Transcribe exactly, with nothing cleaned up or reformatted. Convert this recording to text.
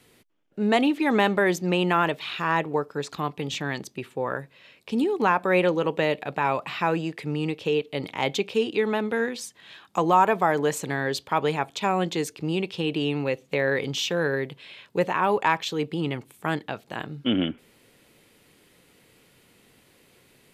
Many of your members may not have had workers' comp insurance before. Can you elaborate a little bit about how you communicate and educate your members? A lot of our listeners probably have challenges communicating with their insured without actually being in front of them. Mm-hmm.